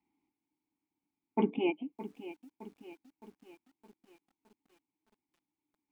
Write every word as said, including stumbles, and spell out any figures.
¿Por qué? ¿Por qué? ¿Por qué? ¿Por qué? ¿Por qué? ¿Por qué?